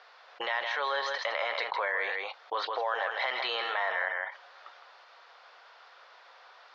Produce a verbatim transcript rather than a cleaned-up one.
naturalist and antiquary, was born at Pendeen Manor.